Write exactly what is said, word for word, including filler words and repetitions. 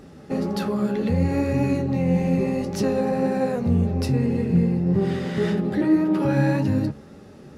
Étoilé une éternité, plus près de